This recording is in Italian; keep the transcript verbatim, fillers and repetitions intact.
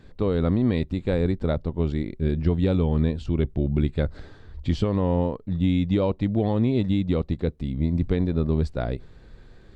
E la mimetica è ritratto così, eh, giovialone su Repubblica. Ci sono gli idioti buoni e gli idioti cattivi, dipende da dove stai.